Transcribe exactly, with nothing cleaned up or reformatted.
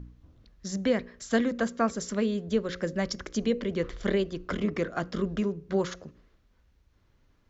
сбер салют остался своей девушкой значит к тебе придет фредди крюгер отрубил бошку